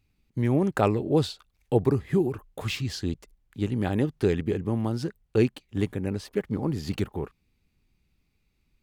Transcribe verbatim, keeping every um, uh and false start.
میون کلہٕ اوس اوٚبرٕ ہیوٚر خوشی سۭتۍ ییٚلہ میانیو طالب علمو منٛزٕ أکۍ لنکڈ انس پیٹھ میون ذکر کوٚر۔